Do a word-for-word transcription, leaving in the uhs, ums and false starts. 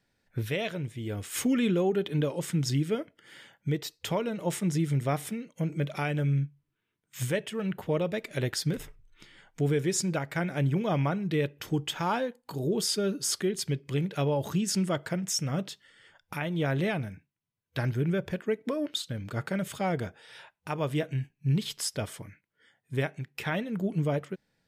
wären wir fully loaded in der Offensive mit tollen offensiven Waffen und mit einem Veteran Quarterback, Alex Smith, wo wir wissen, da kann ein junger Mann, der total große Skills mitbringt, aber auch Riesenvakanzen hat, ein Jahr lernen. Dann würden wir Patrick Mahomes nehmen, gar keine Frage. Aber wir hatten nichts davon. Wir hatten keinen guten Wide Receiver.